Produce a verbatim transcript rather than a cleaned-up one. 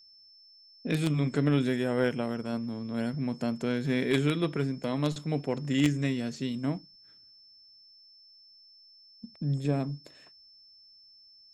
Esos nunca me los llegué a ver, la verdad, no, no era como tanto de ese. Eso lo presentaba más como por Disney y así, ¿no? Ya.